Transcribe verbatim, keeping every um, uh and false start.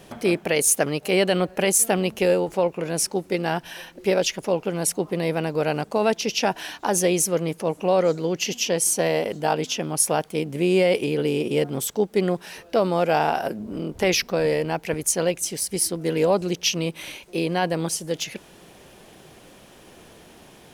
Ti predstavnike. Jedan od predstavnika je folklorna skupina, pjevačka folklorna skupina Ivana Gorana Kovačića, a za izvorni folklor odlučit će se da li ćemo slati dvije ili jednu skupinu. To mora, teško je napraviti selekciju, svi su bili odlični i nadamo se da će